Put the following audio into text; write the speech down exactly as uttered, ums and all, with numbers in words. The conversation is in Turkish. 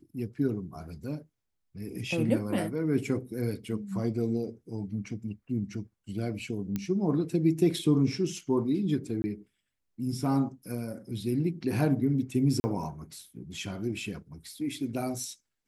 yapıyorum arada. E, Öyle eşimle mi? beraber ve çok evet çok faydalı olduğunu, çok mutluyum, çok güzel bir şey olduğunu düşünüyorum. Orada tabii tek sorun şu, spor deyince tabii insan e, özellikle her gün bir temiz hava almak istiyor. Dışarıda bir şey yapmak istiyor. İşte dans